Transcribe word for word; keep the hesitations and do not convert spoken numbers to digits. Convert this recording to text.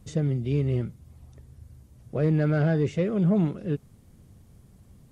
من دينهم، وإنما هذا شيء هم